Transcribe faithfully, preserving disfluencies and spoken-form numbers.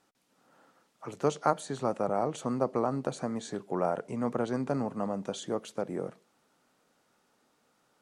Els dos absis laterals són de planta semicircular i no presenten ornamentació exterior.